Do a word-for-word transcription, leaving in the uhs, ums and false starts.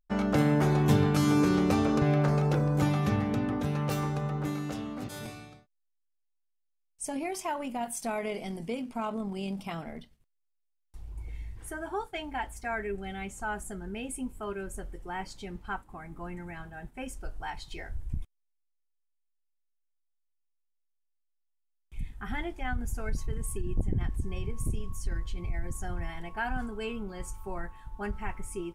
So here's how we got started and the big problem we encountered. So the whole thing got started when I saw some amazing photos of the Glass Gym popcorn going around on Facebook last year. I hunted down the source for the seeds, and that's Native Seed Search in Arizona, and I got on the waiting list for one pack of seeds.